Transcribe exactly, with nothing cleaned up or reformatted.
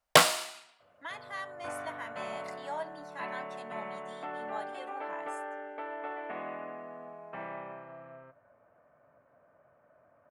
من هم مثل همه خیال می‌کردم که نومیدی بیماری روح است.